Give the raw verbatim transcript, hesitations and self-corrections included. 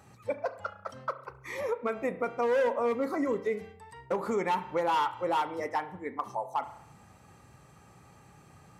มันติดประตูเออไม่ค่อยอยู่จริงแล้วคือนะเวลาเวลามีอาจารย์คนอื่นมาขอความ